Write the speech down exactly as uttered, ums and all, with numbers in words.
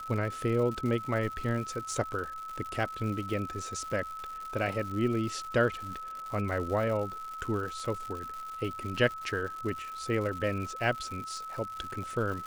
When I failed to make my appearance at supper, the captain began to suspect that I had really started on my wild tour southward, a conjecture which Sailor Ben's absence helped to confirm.